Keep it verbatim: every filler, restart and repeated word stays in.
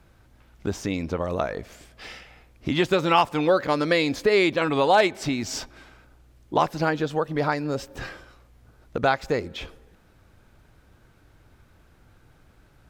the scenes of our life. He just doesn't often work on the main stage under the lights. He's lots of times just working behind the, the backstage.